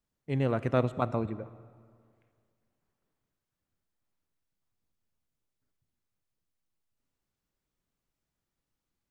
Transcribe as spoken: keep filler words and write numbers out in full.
inilah kita harus pantau juga.